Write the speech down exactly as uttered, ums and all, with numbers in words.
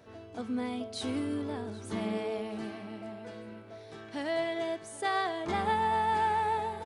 of my true love's hair. Her lips are love.